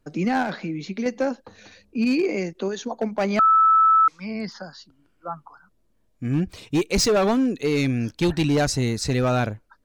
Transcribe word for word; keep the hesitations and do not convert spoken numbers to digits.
patinaje y bicicletas, y eh, todo eso acompañado de mesas y bancos, ¿no? Mm. ¿Y ese vagón eh, qué utilidad se, se le va a dar?